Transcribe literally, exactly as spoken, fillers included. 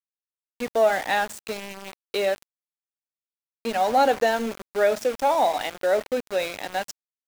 people are asking if, you know, a lot of them grow so tall and grow quickly, and that's